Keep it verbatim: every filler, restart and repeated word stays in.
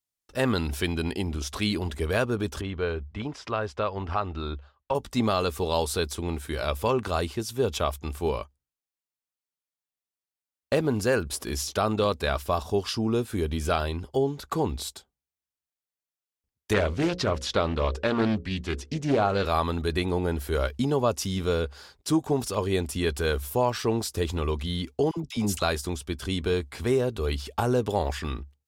Emmen finden Industrie- und Gewerbebetriebe, Dienstleister und Handel optimale Voraussetzungen für erfolgreiches Wirtschaften vor. Emmen selbst ist Standort der Fachhochschule für Design und Kunst. Der Wirtschaftsstandort Emmen bietet ideale Rahmenbedingungen für innovative, zukunftsorientierte Forschungs-, Technologie- und Dienstleistungsbetriebe quer durch alle Branchen.